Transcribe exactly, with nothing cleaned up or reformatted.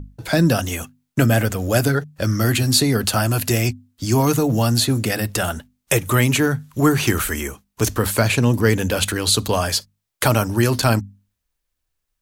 depend on you. No matter the weather, emergency, or time of day, you're the ones who get it done. At Grainger, we're here for you with professional-grade industrial supplies. Count on real-time